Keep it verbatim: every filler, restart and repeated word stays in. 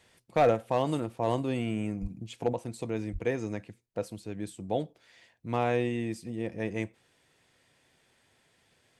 Cara, falando, falando em. A gente falou bastante sobre as empresas, né, que prestam um serviço bom, mas e é, é